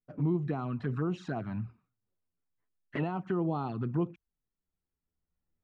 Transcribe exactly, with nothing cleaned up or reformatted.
move down to verse seven. And after a while, the brook